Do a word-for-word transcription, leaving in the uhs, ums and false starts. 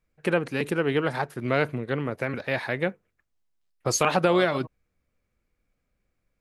كده بتلاقيه كده بيجيب لك حاجات في دماغك من غير ما تعمل اي حاجه. فالصراحه ده اه وقع. طبعا.